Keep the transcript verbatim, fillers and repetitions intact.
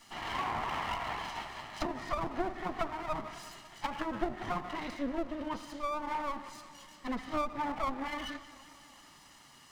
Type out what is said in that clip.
After a big showcase, we moved into a small house, and a small town called Magic.